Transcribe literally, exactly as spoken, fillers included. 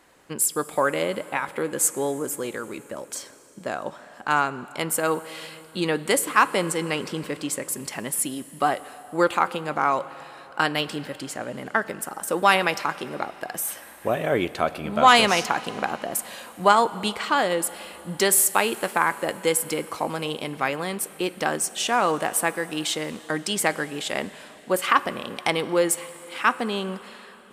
reported after the school was later rebuilt, though. Um, and so, you know, this happens in nineteen fifty-six in Tennessee, but we're talking about uh, nineteen fifty-seven in Arkansas. So why am I talking about this? Why are you talking about Why this? am I talking about this? Well, because despite the fact that this did culminate in violence, it does show that segregation or desegregation was happening, and it was happening